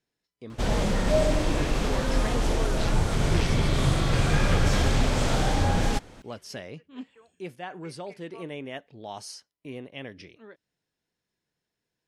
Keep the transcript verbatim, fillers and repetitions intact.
Let's say, if that resulted in a net loss in energy.